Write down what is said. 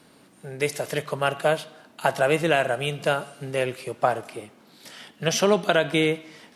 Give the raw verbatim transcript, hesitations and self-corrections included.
de estas tres comarcas a través de la herramienta del geoparque. No solo para que